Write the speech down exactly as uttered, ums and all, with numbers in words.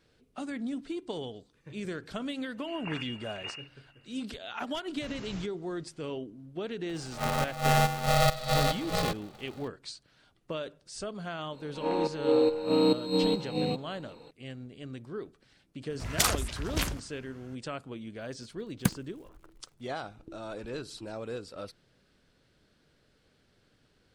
other new people either coming or going with you guys. You, I want to get it in your words, though. What it is is the fact that for you two, it works. But somehow there's always a, a change-up in the lineup, in, in the group. Because now it's really considered, when we talk about you guys, it's really just a duo. Yeah, uh, it is. Now it is. Uh,